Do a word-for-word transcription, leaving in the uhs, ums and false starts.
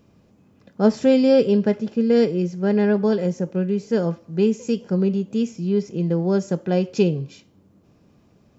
Australia in particular is vulnerable as a producer of basic commodities used in the world supply chain